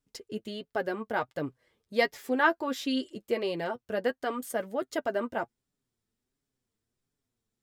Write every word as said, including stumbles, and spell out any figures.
इति पदं प्राप्तम्, यत् फुनाकोशी इत्यनेन प्रदत्तं सर्वोच्चपदं प्राप्तम्।